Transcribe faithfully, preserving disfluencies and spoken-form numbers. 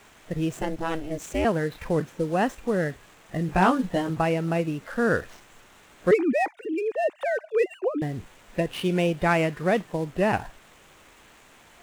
But he sent on his sailors towards the westward, and bound them by a mighty curse. Bring back to me that dark witch woman, that she may die a dreadful death.